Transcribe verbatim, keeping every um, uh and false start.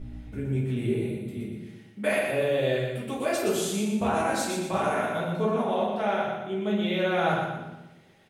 primi clienti. Beh, tutto questo si impara, si impara ancora una volta in maniera